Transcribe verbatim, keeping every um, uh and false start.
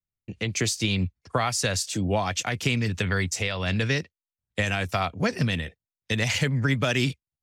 an interesting process to watch. I came in at the very tail end of it and I thought, wait a minute. And everybody